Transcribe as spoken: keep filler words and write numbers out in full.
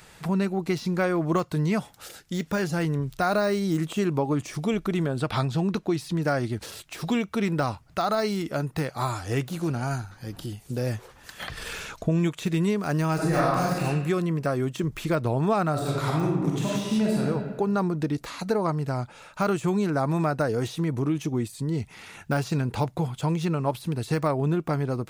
보내고 계신가요? 물었더니요, 이팔사이 님, 딸아이 일주일 먹을 죽을 끓이면서 방송 듣고 있습니다. 이게 죽을 끓인다, 딸아이한테. 아, 애기구나, 애기. 네. 공육칠이 님, 안녕하세요. 경비원입니다. 요즘 비가 너무 안 와서 가뭄 무척 심해서요, 꽃나무들이 다 들어갑니다. 하루 종일 나무마다 열심히 물을 주고 있으니 날씨는 덥고 정신은 없습니다. 제발 오늘 밤이라도